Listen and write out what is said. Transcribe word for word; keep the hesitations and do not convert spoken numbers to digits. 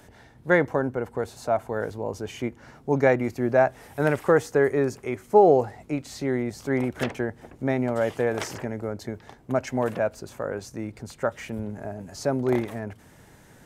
Very important, but of course the software as well as this sheet will guide you through that. And then of course there is a full H series three D printer manual right there. This is going to go into much more depth as far as the construction and assembly and